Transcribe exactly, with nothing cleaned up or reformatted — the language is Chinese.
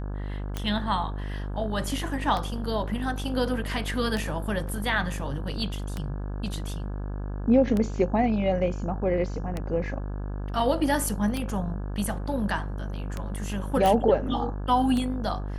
挺好。哦，我其实很少听歌，我平常听歌都是开车的时候或者自驾的时候，我就会一直听，一直听。你有什么喜欢的音乐类型吗？或者是喜欢的歌手？啊、我比较喜欢那种比较动感的那种，就是或者是摇滚吗？高高音的，